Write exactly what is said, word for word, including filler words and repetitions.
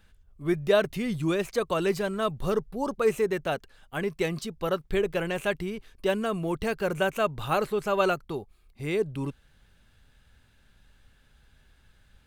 विद्यार्थी यू.एस.च्या कॉलेजांना भरपूर पैसे देतात आणि त्यांची परतफेड करण्यासाठी त्यांना मोठ्या कर्जाचा भार सोसावा लागतो, हे दूर